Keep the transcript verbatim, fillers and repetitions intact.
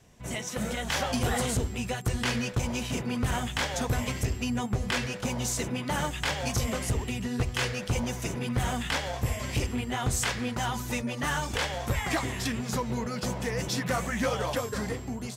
Tension get jumping. 소리가 들리니 can you hear me now? 저관객들이 너무 위리 can you sit me now? 이 진동 소리를 느끼니 can you feel me now? Hit me now, sit me now, feel me now. 값진 선물을 줄게 지갑을 열어. 그래 우리